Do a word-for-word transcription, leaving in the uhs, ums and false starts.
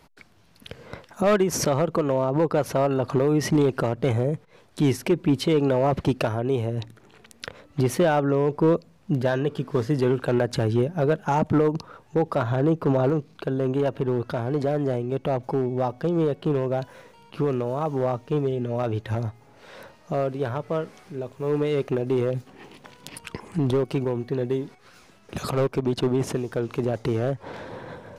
और इस शहर को नवाबों का शहर लखनऊ इसलिए कहते हैं कि इसके पीछे एक नवाब की कहानी है, जिसे आप लोगों को जानने की कोशिश ज़रूर करना चाहिए। अगर आप लोग वो कहानी को मालूम कर लेंगे या फिर वो कहानी जान जाएंगे तो आपको वाकई में यकीन होगा कि वो नवाब वाकई में नवाब ही था। और यहाँ पर लखनऊ में एक नदी है जो कि गोमती नदी लखनऊ के बीचों बीच से निकल के जाती है।